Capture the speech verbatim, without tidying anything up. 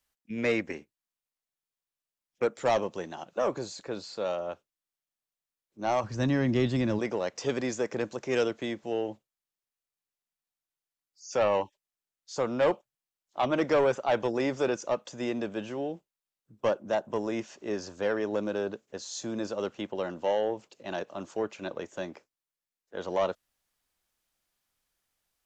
Maybe, but probably not. No, because because uh, no, because then you're engaging in illegal activities that could implicate other people. So so nope. I'm gonna go with I believe that it's up to the individual, but that belief is very limited as soon as other people are involved, and I unfortunately think there's a lot of